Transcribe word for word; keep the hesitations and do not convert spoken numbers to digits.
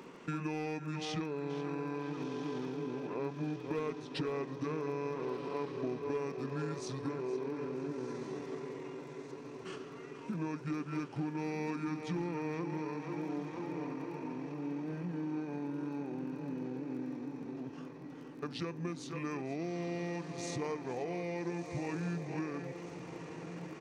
اینا میشم اما بد کردم اما بد نیستم. اینا گریه کنای تو امشب مثل اون سرها رو پایین بم